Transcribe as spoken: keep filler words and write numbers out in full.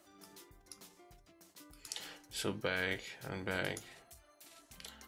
So back and back.